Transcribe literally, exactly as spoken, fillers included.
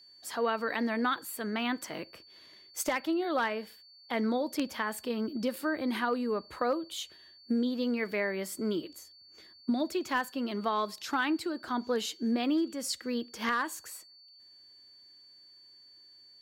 however, and they're not semantic. Stacking your life and multitasking differ in how you approach meeting your various needs. Multitasking involves trying to accomplish many discrete tasks